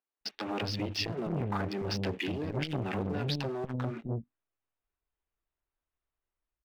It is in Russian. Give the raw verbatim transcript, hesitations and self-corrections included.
Чтобы развитию нам необходима стабильная международная обстановка.